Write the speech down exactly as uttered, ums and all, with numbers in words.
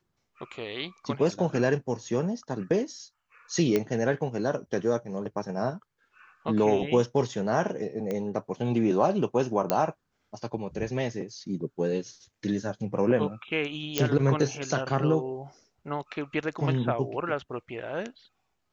Ok, Si puedes congelar. congelar en porciones, tal vez. Sí, en general congelar te ayuda a que no le pase nada. Ok, Lo puedes porcionar en, en la porción individual y lo puedes guardar hasta como tres meses y lo puedes utilizar sin problema. ok. Y al Simplemente es sacarlo congelarlo, ¿no que pierde como el con un sabor, poquito. las propiedades?